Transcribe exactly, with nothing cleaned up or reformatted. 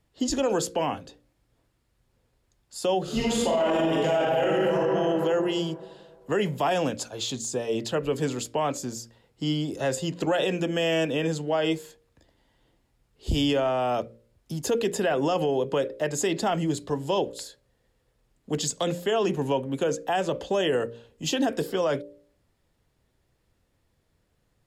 he's going to respond. So he responded and got very verbal, very, very violent, I should say, in terms of his responses. He, as he threatened the man and his wife, he uh, he took it to that level, but at the same time, he was provoked, which is unfairly provoked, because as a player, you shouldn't have to feel like